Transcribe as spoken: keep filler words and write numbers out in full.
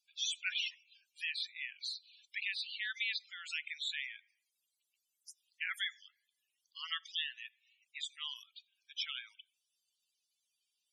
special this is. Because hear me as clear as I can say it. Everyone on our planet is not a child.